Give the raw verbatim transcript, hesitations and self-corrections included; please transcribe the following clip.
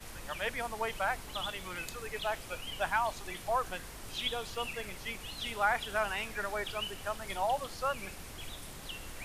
Or maybe on the way back from the honeymoon, or until they get back to the, the house or the apartment, she does something and she, she lashes out in anger in a way it's unbecoming, and all of a sudden,